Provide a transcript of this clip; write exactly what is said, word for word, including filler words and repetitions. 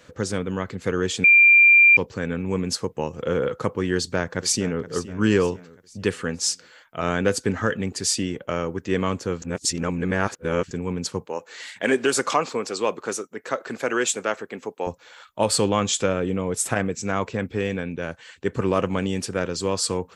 president of the Moroccan Federation plan on women's football uh, a couple of years back. I've seen a, a real difference, uh, and that's been heartening to see uh, with the amount of in women's football. And it, there's a confluence as well, because the Confederation of African Football also launched, uh, you know, It's Time It's Now campaign, and uh, they put a lot of money into that as well. So